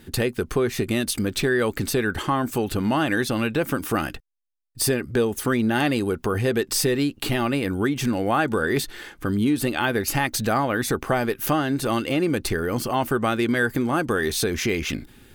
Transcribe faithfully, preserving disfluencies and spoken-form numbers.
take the push against material considered harmful to minors on a different front. Senate Bill three ninety would prohibit city, county, and regional libraries from using either tax dollars or private funds on any materials offered by the American Library Association.